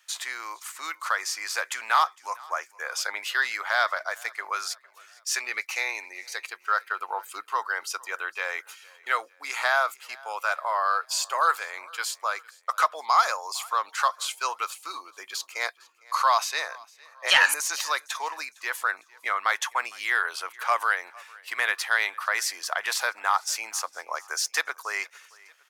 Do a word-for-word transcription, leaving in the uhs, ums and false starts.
to food crises that do not look like this. I mean, here you have, I think it was Cindy McCain, the executive director of the World Food Program, said the other day, you know, we have people that are starving just like a couple miles from trucks filled with food. They just can't cross in. And, yes. and this is like totally different. You know, in my twenty years of covering humanitarian crises, I just have not seen something like this. Typically,